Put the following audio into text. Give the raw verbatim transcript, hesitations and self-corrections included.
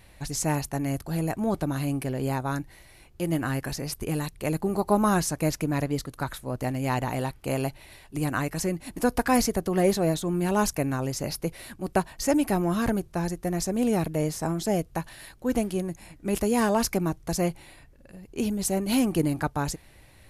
säästäneet, kun heillä muutama henkilö jää vaan ennenaikaisesti eläkkeelle, kun koko maassa keskimäärin viisikymmentäkaksivuotiaana jäädään eläkkeelle liian aikaisin, niin totta kai siitä tulee isoja summia laskennallisesti, mutta se mikä mua harmittaa sitten näissä miljardeissa on se, että kuitenkin meiltä jää laskematta se ihmisen henkinen kapasiteetti.